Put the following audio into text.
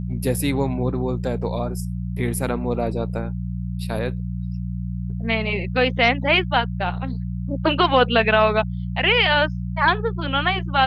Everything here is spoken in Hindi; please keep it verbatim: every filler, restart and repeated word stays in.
जैसे ही वो मोर बोलता है तो और ढेर सारा मोर आ जाता है शायद। नहीं नहीं, कोई सेंस है इस बात का? तुमको बहुत लग रहा होगा। अरे अ, ध्यान से सुनो ना इस बात